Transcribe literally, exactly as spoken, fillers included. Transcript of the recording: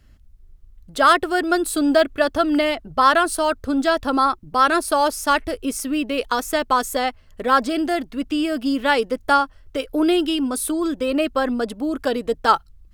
जाटवर्मन सुंदर प्रथम ने बारां सौ ठुं'जा थमां बारां सौ सट्ठ ईस्वी दे आस्सै पास्सै राजेन्द्र द्वितीय गी र्‌हाई दित्ता ते उ'नें गी मसूल देने पर मजबूर करी दित्ता।